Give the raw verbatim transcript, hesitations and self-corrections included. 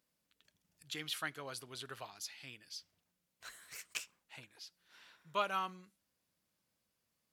James Franco as the Wizard of Oz. Heinous. Heinous. But, um,